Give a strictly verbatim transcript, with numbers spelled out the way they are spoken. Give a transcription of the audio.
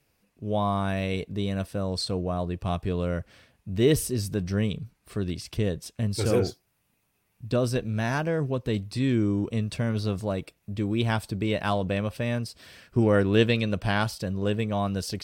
why the N F L is so wildly popular. This is the dream for these kids. And so does it matter what they do in terms of, like, do we have to be Alabama fans who are living in the past and living on the